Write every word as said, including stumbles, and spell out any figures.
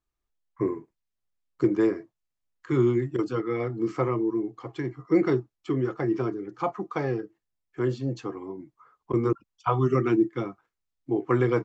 어. 근데 그 여자가 눈사람으로 갑자기, 그러니까 좀 약간 이상하잖아요. 카프카의 변신처럼 어느 날 자고 일어나니까 뭐 벌레가